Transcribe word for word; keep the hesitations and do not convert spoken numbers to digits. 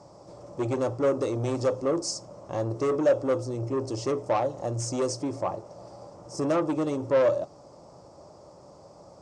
We can upload the image uploads, and the table uploads includes the shape file and C S V file. So now we're going to import